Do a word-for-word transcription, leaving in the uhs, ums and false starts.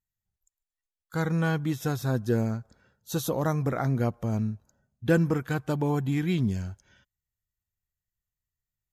Karena bisa saja seseorang beranggapan dan berkata bahwa dirinya